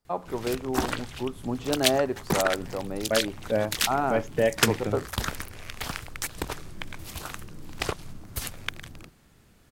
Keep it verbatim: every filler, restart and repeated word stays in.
Porque eu vejo uns cursos muito genéricos, sabe? Então meio mais, que... É, ah, mais técnico.